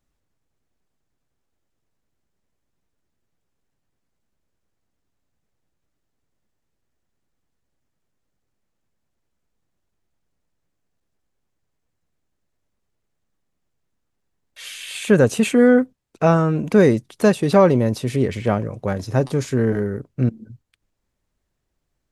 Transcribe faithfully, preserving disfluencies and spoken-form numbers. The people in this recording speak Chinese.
是的，其实，嗯，对，在学校里面其实也是这样一种关系，他就是，嗯。